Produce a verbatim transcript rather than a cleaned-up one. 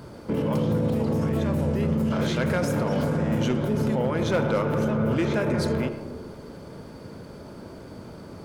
À chaque instant, je comprends et j'adopte l'état d'esprit